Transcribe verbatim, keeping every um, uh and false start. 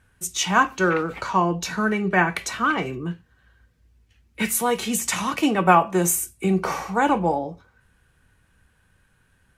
chapter called Turning Back Time, it's like he's talking about this incredible